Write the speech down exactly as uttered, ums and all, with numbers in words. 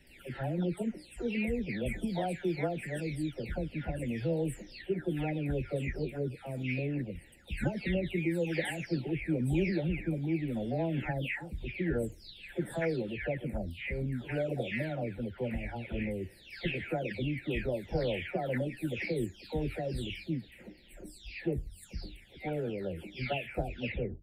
The time with them was amazing. We had two boxers, lots of energy, so taking time in the hills, did some running with them. It was amazing. Not to mention being able to actually go see a movie. I haven't seen a movie in a long time at the theater. Sicario, the second one. Incredible. Man, I was going to throw my hat when they took a shot at Benicio del Toro, shot him right through the face, both sides of the seat. Just spoiler alert. He got shot in the face.